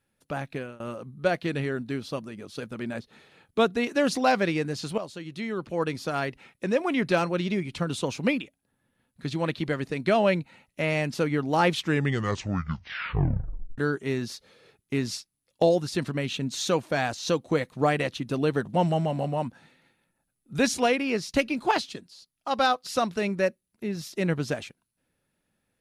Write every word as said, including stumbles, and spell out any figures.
back uh, back in here and do something. You'll say that'd be nice. But the, there's levity in this as well. So you do your reporting side, and then when you're done, what do you do? You turn to social media because you want to keep everything going, and so you're live streaming, and that's where you get is is all this information so fast, so quick, right at you, delivered. Wum, wum, wum, wum, wum. This lady is taking questions about something that is in her possession.